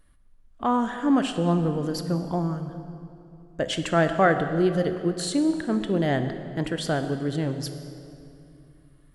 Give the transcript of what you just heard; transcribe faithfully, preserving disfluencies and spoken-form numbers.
Ah, how much longer will this go on? But she tried hard to believe that it would soon come to an end, and her son would resume his